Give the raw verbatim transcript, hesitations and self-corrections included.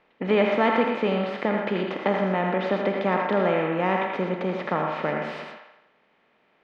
The athletic teams compete as members of the Capital Area Activities Conference.